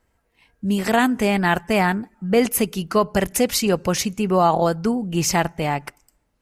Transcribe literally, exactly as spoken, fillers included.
Migranteen artean beltzekiko pertzepzio positiboagoa du gizarteak.